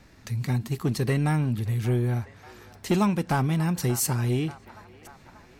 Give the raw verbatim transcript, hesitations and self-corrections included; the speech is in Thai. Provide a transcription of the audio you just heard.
ถึงการที่คุณจะได้นั่งอยู่ในเรือที่ล่องไปตามแม่น้ำใส